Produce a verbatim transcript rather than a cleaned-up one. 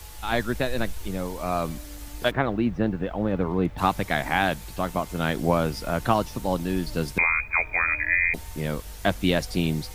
I agree with that, and I, you know, um, that kind of leads into the only other really topic I had to talk about tonight was uh, college football news does the, you know, F B S teams